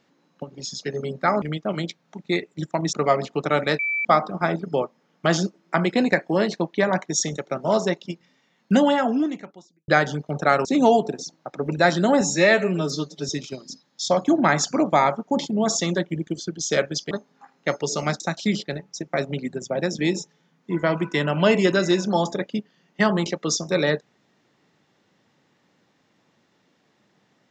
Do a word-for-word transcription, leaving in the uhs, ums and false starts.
do ponto de vista experimental, experimentalmente, porque de forma improvável de que o ultraelétrico, de fato, é um raio de Bohr. Mas a mecânica quântica, o que ela acrescenta para nós é que não é a única possibilidade de encontrar, tem outras. A probabilidade não é zero nas outras regiões. Só que o mais provável continua sendo aquilo que você observa, que é a posição mais estatística, né? Você faz medidas várias vezes e vai obtendo, a maioria das vezes mostra que realmente a posição do elétron